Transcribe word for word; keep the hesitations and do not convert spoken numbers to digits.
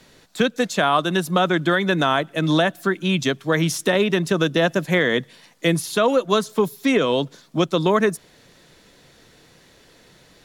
took the child and his mother during the night and left for Egypt, where he stayed until the death of Herod. And so it was fulfilled what the Lord had said.